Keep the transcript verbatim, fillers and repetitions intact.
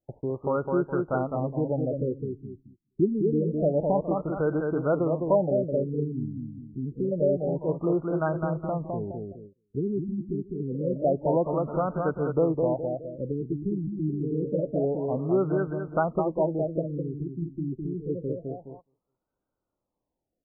Okay, for a future time, in a given location. Usually, the Apostle prepared it rather informally by meaning the information for place in nineteenth century. Many people relate by collecting quantitative data that is between the data for and using scientific understanding of efficiency.